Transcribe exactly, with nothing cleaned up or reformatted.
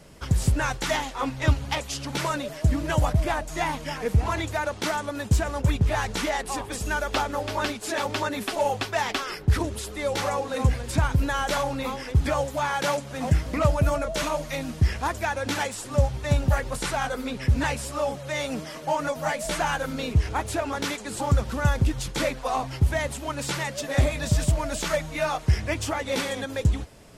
It's not that, I'm M extra money, you know I got that. If money got a problem, then tell them we got gats. If it's not about no money, tell money fall back. Coupe still rolling, top not owning, door wide open, blowing on the potent. I got a nice little thing right beside of me, nice little thing on the right side of me. I tell my niggas on the grind, get your paper up. Feds wanna snatch you, the haters just wanna scrape you up. They try your hand to make you